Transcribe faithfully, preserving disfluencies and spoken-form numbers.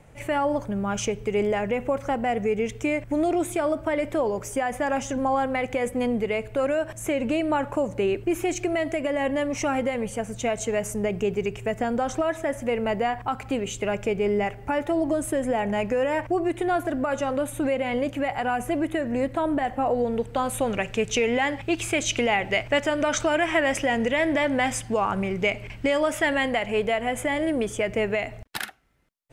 fəallıq nümayiş etdirirlər. Report xəbər verir ki, bunu Rusiyalı politoloq, Siyasi Araşdırmalar Mərkəzinin direktoru Sergey Markov deyib. Biz seçki məntəqələrinə müşahidə missiyası çərçivəsində gedirik. Vətəndaşlar səs vermədə aktiv iştirak edirlər. Politoloqun sözlərinə görə, bu bütün Azərbaycanda suverenlik və ərazi bütövlüyü tam bərpa olunduqdan sonra keçirilən ilk seçkilərdir. Vətəndaşları həvəsləndirən də məhz bu amildir. Leyla Səməndər, Heydər Həsənli, Missiya T V.